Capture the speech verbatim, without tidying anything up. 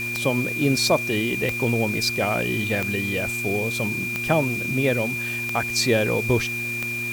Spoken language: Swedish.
som insatt i det ekonomiska i Gävle I F och som kan mer om aktier och börs